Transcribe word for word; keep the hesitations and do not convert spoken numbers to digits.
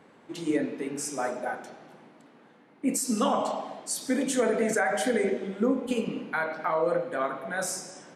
and things like that. It's not. Spirituality is actually looking at our darkness,